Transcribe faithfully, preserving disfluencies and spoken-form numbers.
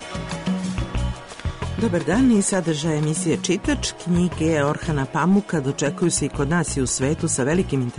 Dobar dan i sadržaj emisije Čitač. Knjige Orhana Pamuka dočekuju se i kod nas i u svetu sa velikim interesom.